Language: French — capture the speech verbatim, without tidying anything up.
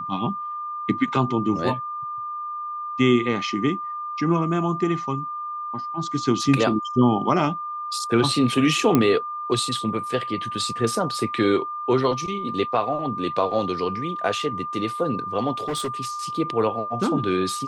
par an. Et puis, quand ton devoir ouais. est achevé, je me remets à mon téléphone. Moi, je pense que c'est aussi c'est une solution. Voilà. C'est aussi une solution, mais aussi ce qu'on peut faire qui est tout aussi très simple, c'est que aujourd'hui, les parents, les parents d'aujourd'hui achètent des téléphones vraiment trop sophistiqués pour leurs enfants de six